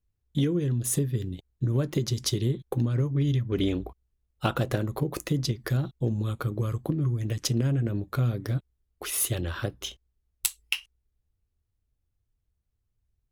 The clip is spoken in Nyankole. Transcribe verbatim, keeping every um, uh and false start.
Yoweri Museveni niwe ategyekire kumara obwire buraingwa. Akatandika okutegyeka omu mwaka gwa rukumi rwenda kinaana na mukaaga kuhisya na hati.